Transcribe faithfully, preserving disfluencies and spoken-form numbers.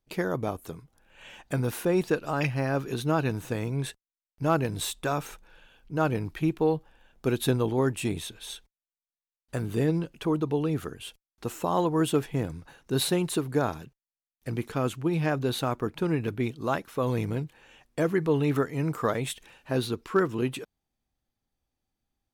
care about them. And the faith that I have is not in things, not in stuff, not in people, but it's in the Lord Jesus. And then toward the believers, the followers of Him, the saints of God. And because we have this opportunity to be like Philemon, every believer in Christ has the privilege